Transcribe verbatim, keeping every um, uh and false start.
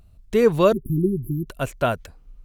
ते वर खाली जात असतात.